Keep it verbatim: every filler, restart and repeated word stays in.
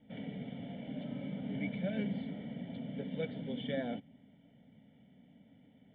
Because the flexible shaft